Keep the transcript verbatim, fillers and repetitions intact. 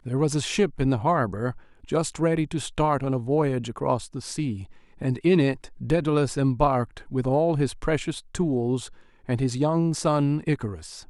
There was a ship in the harbor, just ready to start on a voyage across the sea, and in it Daedalus embarked with all his precious tools and his young son Icarus.